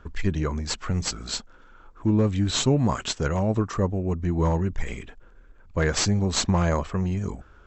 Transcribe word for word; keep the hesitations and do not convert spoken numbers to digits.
Have pity on these princes, who love you so much that all their trouble would be well repaid by a single smile from you.